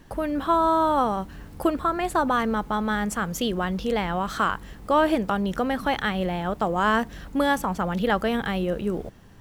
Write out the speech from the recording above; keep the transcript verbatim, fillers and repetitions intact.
คุณพ่อคุณพ่อไม่สบายมาประมาณ สามถึงสี่ วันที่แล้วอะค่ะก็เห็นตอนนี้ก็ไม่ค่อยไอแล้วแต่ว่าเมื่อ สองถึงสาม วันที่แล้วก็ยังไอเยอะอยู่